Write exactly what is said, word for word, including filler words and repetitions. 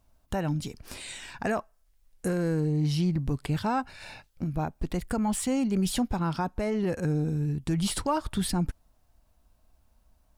Talandier. Alors, euh, Gilles Boquera, on va peut-être commencer l'émission par un rappel euh, de l'histoire, tout simplement.